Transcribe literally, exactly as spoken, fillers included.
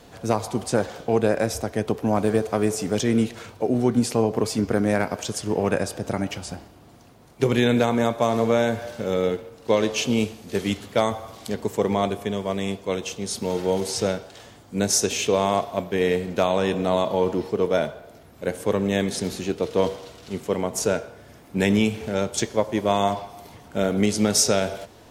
Zástupce O D S, také TOP nula devět a Věcí veřejných. O úvodní slovo prosím premiéra a předsedu O D S Petra Nečase. Dobrý den, dámy a pánové. Koaliční devítka jako formát definovaný koaliční smlouvou se dnes sešla, aby dále jednala o důchodové reformě. Myslím si, že tato informace není překvapivá. My jsme se